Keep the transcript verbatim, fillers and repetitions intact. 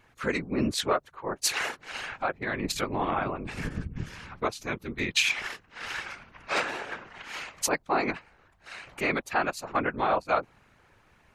pretty windswept courts out here in eastern Long Island, West Hampton Beach. It's like playing a game of tennis a hundred miles out